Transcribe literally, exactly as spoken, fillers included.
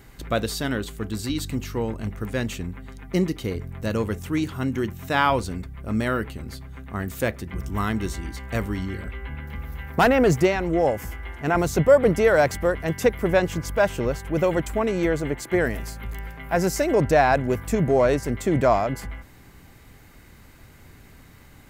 by the Centers for Disease Control and Prevention indicate that over three hundred thousand Americans are infected with Lyme disease every year. My name is Dan Wolf, and I'm a suburban deer expert and tick prevention specialist with over twenty years of experience. As a single dad with two boys and two dogs,